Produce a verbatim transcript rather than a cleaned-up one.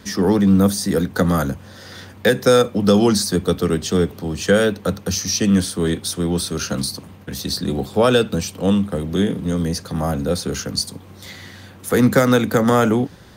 Шурурин нафси аль-камаля. Это удовольствие, которое человек получает от ощущения своей, своего совершенства. То есть, если его хвалят, значит, он как бы, в нем есть камаль, да, совершенство. Фаинкан аль-камалю